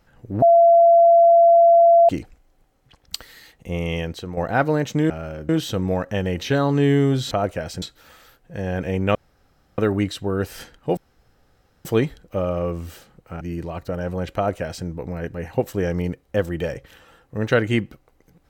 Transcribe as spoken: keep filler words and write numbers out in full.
And some more Avalanche news, uh, some more N H L news, podcasts, and another week's worth, hopefully, of uh, the Locked On Avalanche podcast. And by, by hopefully, I mean every day. We're going to try to keep